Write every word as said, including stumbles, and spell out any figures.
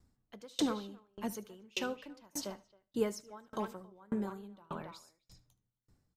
Additionally, as a game show contestant, he has won over one million dollars.